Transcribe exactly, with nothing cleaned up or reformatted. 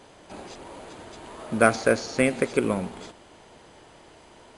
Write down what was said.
Dá sessenta quilômetros.